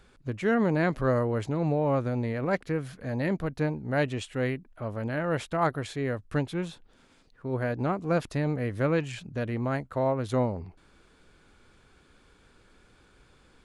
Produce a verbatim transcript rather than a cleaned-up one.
The German emperor was no more than the elective and impotent magistrate of an aristocracy of princes who had not left him a village that he might call his own.